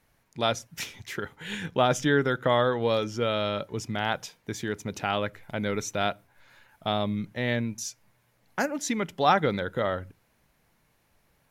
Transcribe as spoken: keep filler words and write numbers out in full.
Last true. Last year their car was uh, was matte. This year it's metallic. I noticed that. Um, and I don't see much black on their car.